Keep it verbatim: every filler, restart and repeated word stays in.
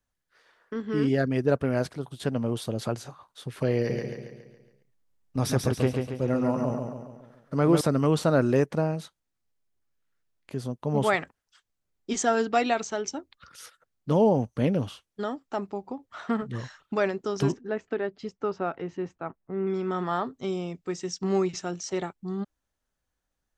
Ujú. Y a mí de la primera vez que lo escuché no me gustó la salsa. Eso fue, no sé por qué, pero no, no, no me gusta, no me gustan las letras, que son como, su- Bueno, ¿y sabes bailar salsa? no, menos, ¿No? Tampoco. no. Bueno, entonces Tú, la historia chistosa es esta. Mi mamá, eh, pues es muy salsera,